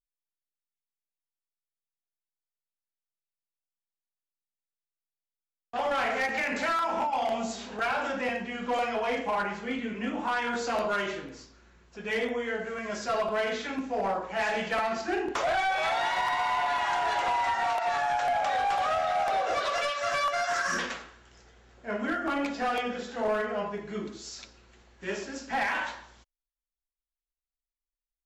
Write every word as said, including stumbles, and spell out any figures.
Alright, at Canterra Homes, rather than do going away parties, we do new hire celebrations. Today we are doing a celebration for Patty Johnston. And we're going to tell you the story of the goose. This is Pat.